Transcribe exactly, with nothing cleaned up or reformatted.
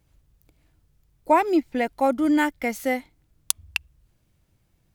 Kwami ƒle kɔ ɖu na kese.